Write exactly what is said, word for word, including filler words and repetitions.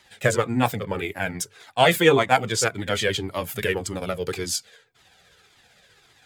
cares about nothing but money. And I feel like that would just set the negotiation of the game onto another level, because